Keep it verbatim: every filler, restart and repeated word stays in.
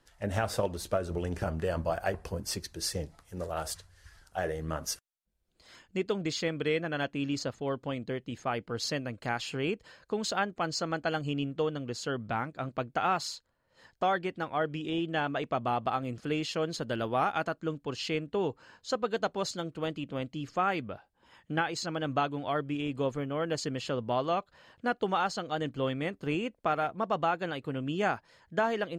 and household disposable income down by eight point six percent in the last eighteen months. Nitong Disyembre, nananatili sa four point three five percent ang cash rate kung saan pansamantalang hininto ng Reserve Bank ang pagtaas. Target ng R B A na maipababa ang inflation sa dalawa at tatlong porsyento sa pagtatapos ng twenty twenty-five. Nais naman ng bagong R B A Governor na si Michelle Bullock na tumaas ang unemployment rate para mapabagal ang ekonomiya dahil ang